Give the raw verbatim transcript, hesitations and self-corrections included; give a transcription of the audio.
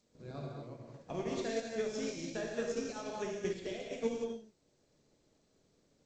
Ja. Aber wie stellt für Sie, stellt für Sie auch die Bestätigung